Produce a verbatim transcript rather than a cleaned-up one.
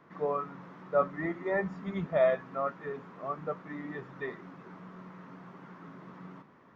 recalled the brilliance he had noticed on the previous day.